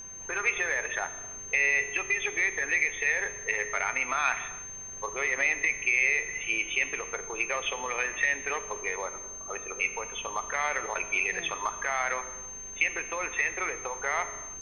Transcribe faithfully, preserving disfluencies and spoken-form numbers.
Pero viceversa. Eh, yo pienso que tendría que ser, eh, para mí más, porque obviamente que si siempre los perjudicados somos los del centro, porque bueno, a veces los impuestos son más caros, los alquileres sí. son más caros, siempre todo el centro le toca